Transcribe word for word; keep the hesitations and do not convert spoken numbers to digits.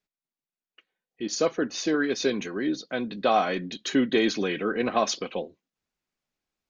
He suffered serious injuries and died two days later in hospital.